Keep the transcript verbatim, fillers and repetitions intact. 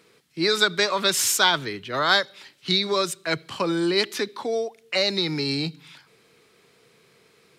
He is a bit of a savage, all right? He was a political enemy